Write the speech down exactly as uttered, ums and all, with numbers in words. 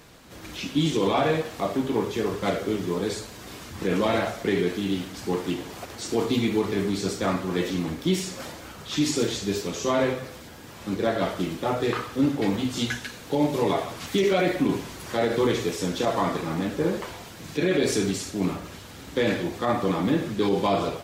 și izolare a tuturor celor care își doresc preluarea pregătirii sportive. Sportivii vor trebui să stea într-un regim închis și să-și desfășoare întreaga activitate în condiții controlate. Fiecare club care dorește să înceapă antrenamentele trebuie să dispună pentru cantonament de o bază